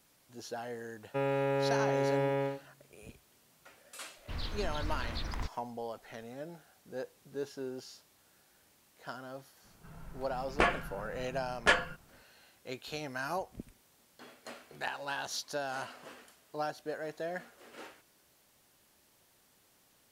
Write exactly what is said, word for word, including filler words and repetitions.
desired size. And, you know, in my humble opinion, that this is kind of what I was looking for. It um, it came out, that last uh, last bit right there.